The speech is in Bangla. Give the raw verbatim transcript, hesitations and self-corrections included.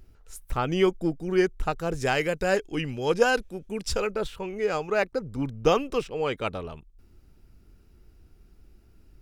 স্থানীয় কুকুরের থাকার জায়গাটায় ওই মজার কুকুরছানাটার সঙ্গে আমরা একটা দুর্দান্ত সময় কাটালাম।